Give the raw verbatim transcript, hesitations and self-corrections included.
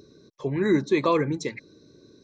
同日最高人民检察